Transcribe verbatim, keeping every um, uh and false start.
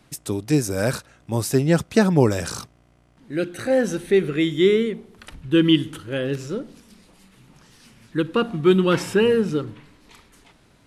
Au désert, Monseigneur Pierre Moller. Le treize février deux mille treize, le pape Benoît seize